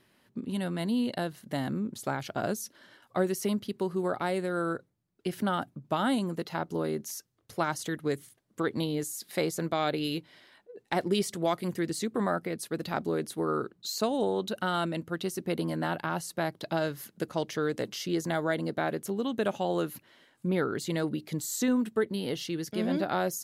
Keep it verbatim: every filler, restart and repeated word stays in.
You know, many of them, slash us, are the same people who were either, if not buying the tabloids plastered with Britney's face and body, at least walking through the supermarkets where the tabloids were sold um, and participating in that aspect of the culture that she is now writing about. It's a little bit a hall of mirrors. You know, we consumed Britney as she was given mm-hmm. to us.